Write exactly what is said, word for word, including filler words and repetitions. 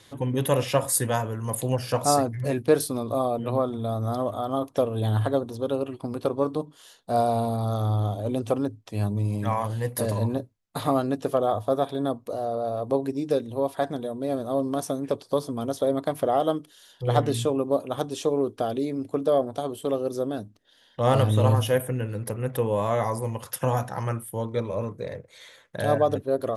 الكمبيوتر الشخصي بقى بالمفهوم الشخصي. اه البيرسونال، اه اللي هو ال- انا انا اكتر يعني حاجه بالنسبه لي غير الكمبيوتر برضو، آه الانترنت يعني. اه النت آه طبعا. النت آه، النت فلا- فتح لنا ب- آه، ابواب جديده اللي هو في حياتنا اليوميه، من اول مثلا انت بتتواصل مع الناس في اي مكان في العالم، لحد مم. الشغل بقى، لحد الشغل والتعليم، كل ده بقى متاح بسهوله غير زمان. انا يعني بصراحة ف... شايف ان الانترنت هو اعظم اختراع اتعمل في وجه الارض يعني. اه بعد آه، الفياجرا